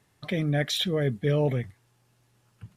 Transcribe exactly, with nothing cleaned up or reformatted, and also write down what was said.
Walking next to a building.